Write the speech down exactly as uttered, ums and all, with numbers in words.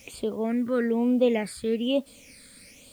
Segon volum de la sèrie